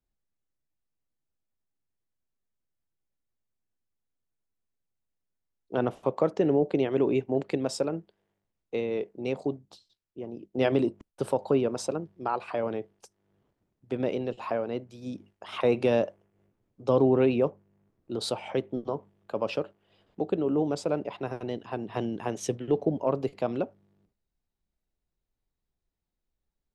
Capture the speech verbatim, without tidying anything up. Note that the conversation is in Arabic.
انا فكرت ان ممكن يعملوا ايه، ممكن مثلا آه، ناخد، يعني نعمل اتفاقية مثلا مع الحيوانات، بما ان الحيوانات دي حاجة ضرورية لصحتنا كبشر. ممكن نقول لهم مثلا احنا هن هن هن هنسيب لكم ارض كاملة.